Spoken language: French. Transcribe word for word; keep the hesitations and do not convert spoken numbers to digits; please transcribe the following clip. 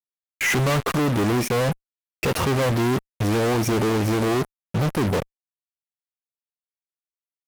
Chemin Clos de Lausanne, quatre-vingt-deux, zéro zéro zéro, Montauban.